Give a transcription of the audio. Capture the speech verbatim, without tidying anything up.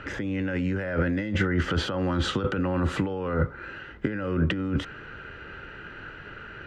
thing you know, you have an injury for someone slipping on the floor, you know, due to